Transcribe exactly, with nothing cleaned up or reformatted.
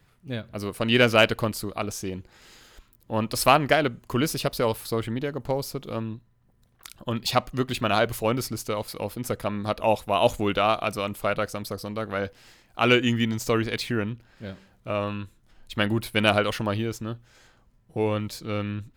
Ja. Also von jeder Seite konntest du alles sehen. Und das war eine geile Kulisse. Ich habe es ja auf Social Media gepostet. Ähm, und ich habe wirklich meine halbe Freundesliste auf, auf Instagram hat auch, war auch wohl da. Also an Freitag, Samstag, Sonntag, weil alle irgendwie in den Stories Ed Sheeran. Ja. Ähm, ich meine, gut, wenn er halt auch schon mal hier ist, ne? Und ähm,